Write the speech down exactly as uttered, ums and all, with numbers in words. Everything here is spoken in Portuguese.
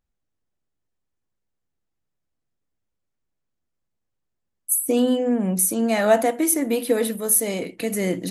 Sim, sim, é, eu até percebi que hoje você, quer dizer,